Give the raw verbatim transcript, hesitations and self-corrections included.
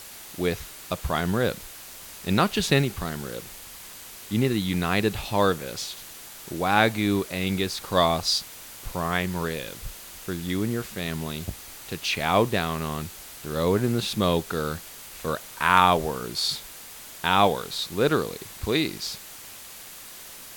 with a prime rib. And not just any prime rib. You need a United Harvest Wagyu Angus cross prime rib for you and your family to chow down on, throw it in the smoker for hours. Hours, literally, please.